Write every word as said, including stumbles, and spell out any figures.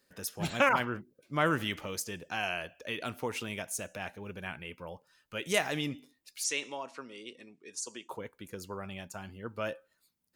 at this point. My, my, re- my review posted. Uh, I, unfortunately, it got set back. It would have been out in April. But yeah, I mean, Saint Maud for me, and this will be quick because we're running out of time here. But